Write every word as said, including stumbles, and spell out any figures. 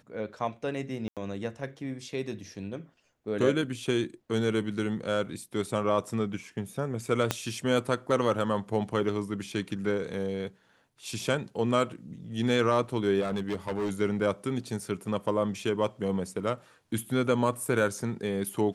e, kampta ne deniyor ona? Yatak gibi bir şey de düşündüm. Böyle Şöyle bir şey önerebilirim eğer istiyorsan, rahatına düşkünsen. Mesela şişme yataklar var, hemen pompayla hızlı bir şekilde e, şişen. Onlar yine rahat oluyor, yani bir hava üzerinde yattığın için sırtına falan bir şey batmıyor mesela. Üstüne de mat serersin, e, soğuk